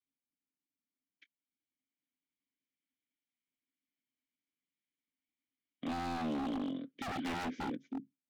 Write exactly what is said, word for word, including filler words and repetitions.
ああ、手が出やすいやつ。